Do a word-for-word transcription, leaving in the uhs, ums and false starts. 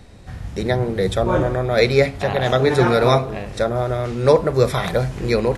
Tính năng để cho nó nó nó ấy đi ấy, chắc cái này bác biết dùng rồi đúng không? Cho nó, nó nốt nó vừa phải thôi, nhiều nốt